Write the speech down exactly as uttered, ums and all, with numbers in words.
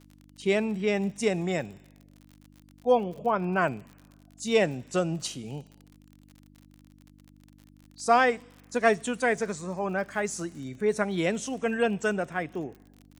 天天见面，共患难，见真情。在这个就在这个时候呢，开始以非常严肃跟认真的态度